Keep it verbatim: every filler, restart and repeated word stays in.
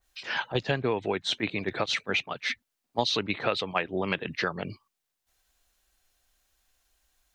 I tend to avoid speaking to customers much, mostly because of my limited German.